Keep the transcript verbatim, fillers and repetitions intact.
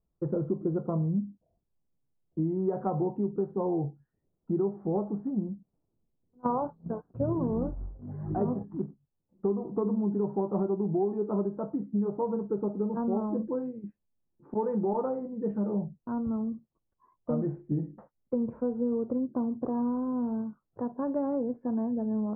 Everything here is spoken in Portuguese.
essa surpresa para mim. E acabou que o pessoal tirou foto sem mim. Nossa, que horror. Aí, tipo, todo, todo mundo tirou foto ao redor do bolo e eu tava dentro da piscina, eu só vendo o pessoal tirando ah, foto, não. Depois foram embora e me deixaram ah, não. a descer. Tem que fazer outra então pra, pra apagar essa, né, da memória.